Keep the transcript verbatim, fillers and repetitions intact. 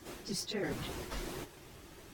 Disturbed.